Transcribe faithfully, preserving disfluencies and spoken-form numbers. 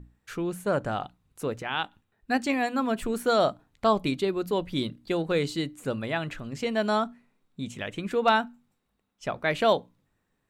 出色的作家。那既然那么出色，到底这部作品又会是怎么样呈现的呢？一起来听说吧。小怪兽